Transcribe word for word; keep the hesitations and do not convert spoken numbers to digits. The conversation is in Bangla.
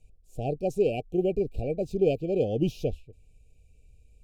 সার্কাসে অ্যাক্রোব্যাটের খেলাটা ছিল একেবারে অবিশ্বাস্য!